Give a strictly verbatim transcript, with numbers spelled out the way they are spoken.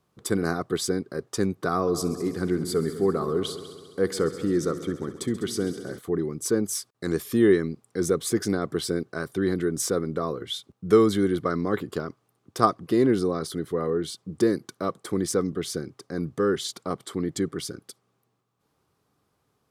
ten point five percent at ten thousand eight hundred seventy-four dollars. X R P is up three point two percent at forty-one cents, and Ethereum is up six point five percent at three hundred seven dollars. Those are leaders by market cap. Top gainers of the last twenty-four hours, Dent up twenty-seven percent and Burst up twenty-two percent.